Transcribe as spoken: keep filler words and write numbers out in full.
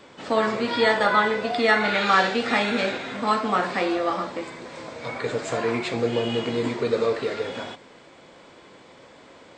Force भी किया, दबाने भी किया, मैंने मार भी खाई है, बहुत मार खाई है वहाँ पे। आपके साथ शारीरिक संबंध बांधने के लिए भी कोई दबाव किया गया था?